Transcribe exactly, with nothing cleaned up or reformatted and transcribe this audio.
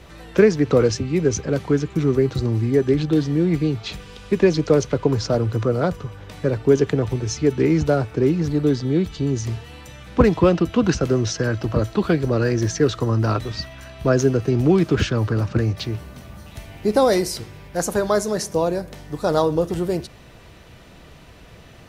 Três vitórias seguidas era coisa que o Juventus não via desde dois mil e vinte, e três vitórias para começar um campeonato era coisa que não acontecia desde a A três de dois mil e quinze. Por enquanto, tudo está dando certo para Tuca Guimarães e seus comandados, mas ainda tem muito chão pela frente. Então é isso. Essa foi mais uma história do canal Manto Juventino.